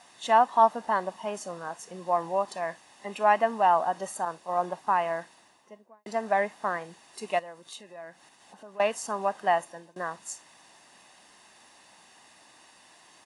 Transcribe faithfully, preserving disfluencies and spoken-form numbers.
Shell half a pound of hazelnuts in warm water, and dry them well at the sun or on the fire. Then grind them very fine, together with sugar, of a weight somewhat less than the nuts.